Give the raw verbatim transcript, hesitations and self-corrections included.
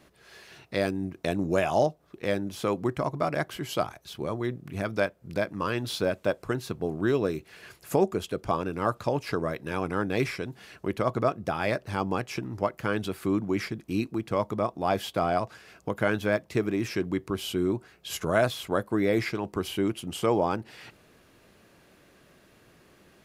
and and well. And so we're talking about exercise. Well, we have that, that mindset, that principle really focused upon in our culture right now, in our nation. We talk about diet, how much and what kinds of food we should eat. We talk about lifestyle, what kinds of activities should we pursue, stress, recreational pursuits, and so on.